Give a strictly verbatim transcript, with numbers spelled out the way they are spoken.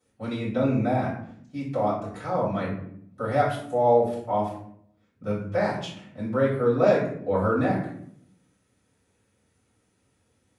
When he had done that, he thought the cow might perhaps fall off the thatch and break her leg or her neck.